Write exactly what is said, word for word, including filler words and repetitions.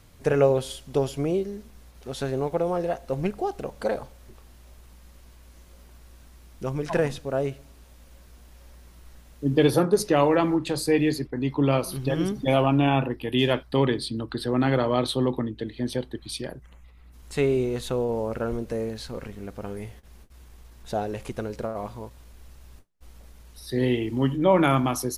Entre los dos mil, o sea, si no me acuerdo mal, era dos mil cuatro, creo. dos mil tres, por ahí. Lo interesante es que ahora muchas series y películas ya ni Ujú. siquiera van a requerir actores, sino que se van a grabar solo con inteligencia artificial. Sí, eso realmente es horrible para mí. O sea, les quitan el trabajo. Sí, muy, no nada más